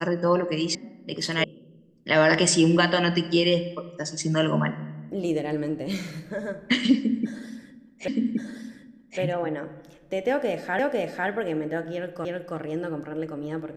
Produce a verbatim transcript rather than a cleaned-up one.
de todo lo que dicen, de que son... La verdad que si un gato no te quiere es porque estás haciendo algo mal. Literalmente. Pero bueno, te tengo que dejar, tengo que dejar porque me tengo que ir, ir corriendo a comprarle comida porque